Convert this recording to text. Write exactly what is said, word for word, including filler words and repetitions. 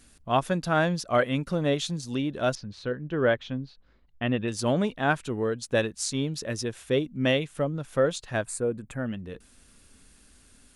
Oftentimes, our inclinations lead us in certain directions, and it is only afterwards that it seems as if fate may from the first have so determined it.